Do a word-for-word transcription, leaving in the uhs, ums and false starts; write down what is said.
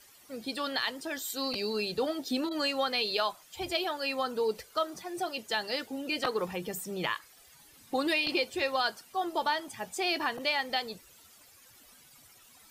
기존 안철수, 유의동, 김웅 의원에 이어 최재형 의원도 특검 찬성 입장을 공개적으로 밝혔습니다. 본회의 개최와 특검 법안 자체에 반대한다는